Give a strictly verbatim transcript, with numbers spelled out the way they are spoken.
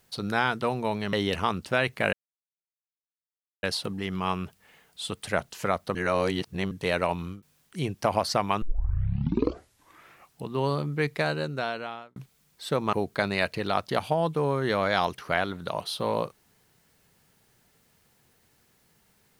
Så när de gånger man säger hantverkare så blir man så trött för att de röjer det de inte har samma. Och då brukar den där summan koka ner till att jaha, då gör jag allt själv då. Så